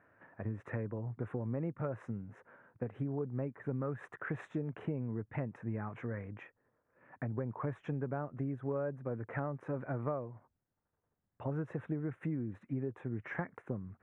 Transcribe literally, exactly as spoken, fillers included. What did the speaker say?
at his table before many persons that he would make the most Christian king repent the outrage. And when questioned about these words by the Count of Avaux, positively refused either to retract them